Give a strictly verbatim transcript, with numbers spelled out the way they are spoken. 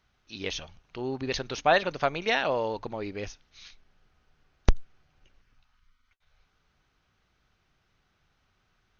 Y eso. ¿Tú vives con tus padres, con tu familia o cómo vives?